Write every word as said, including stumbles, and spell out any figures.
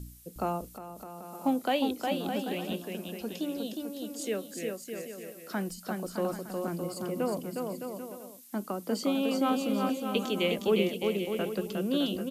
か今回特に時に強く感じたことなんですけど、なんか私がその駅で降りた時に